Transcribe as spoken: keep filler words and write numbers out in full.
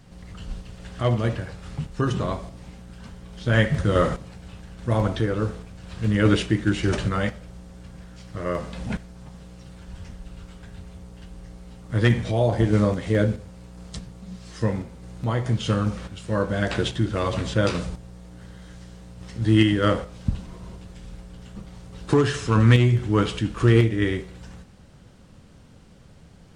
I would like to, first off, thank uh, Robin Taylor and the other speakers here tonight. Uh, I think Paul hit it on the head. From my concern, as far back as two thousand seven, the uh, push for me was to create